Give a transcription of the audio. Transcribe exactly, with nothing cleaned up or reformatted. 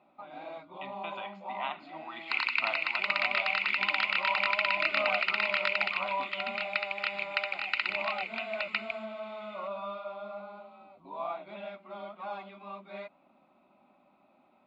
In physics, the axial ratio describes electromagnetic radiation.